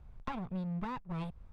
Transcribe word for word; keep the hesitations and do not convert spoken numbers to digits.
I don't mean that way.